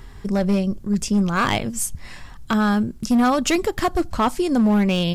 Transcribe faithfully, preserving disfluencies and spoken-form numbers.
living routine lives. Um, you know, drink a cup of coffee in the morning.